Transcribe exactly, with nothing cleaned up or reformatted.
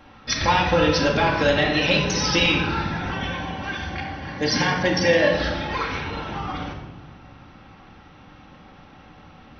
Fire put into the back of the net. You hate to see this happen to